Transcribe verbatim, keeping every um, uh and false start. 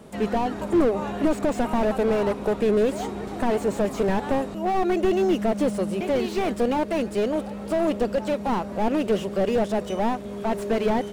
Spital? Nu, nu scos afară femeile cu copii mici, care sunt sărcinate. Oameni de nimic, ce să zic, inteligență, neatenție, nu se uită că ce fac, dar nu-i de jucărie așa ceva, v-ați speriat?